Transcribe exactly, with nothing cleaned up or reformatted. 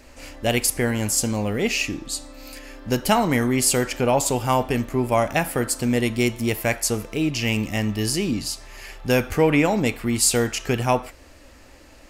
that experience similar issues. The telomere research could also help improve our efforts to mitigate the effects of aging and disease. The proteomic research could help